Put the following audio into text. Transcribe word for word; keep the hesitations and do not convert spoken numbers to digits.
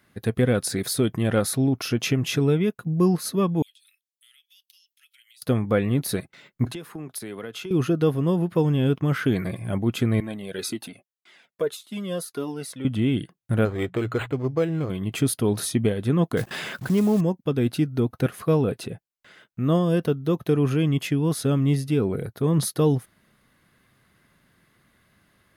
от операции в сотни раз лучше, чем человек, был свободен. В больнице, где функции врачей уже давно выполняют машины, обученные на нейросети. Почти не осталось людей. Разве только чтобы больной не чувствовал себя одиноко, к нему мог подойти доктор в халате. Но этот доктор уже ничего сам не сделает. Он стал